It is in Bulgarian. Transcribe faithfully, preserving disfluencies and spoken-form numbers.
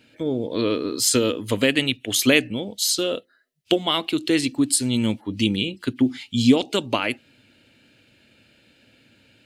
са въведени последно, са по-малки от тези, които са ни необходими, като йота байт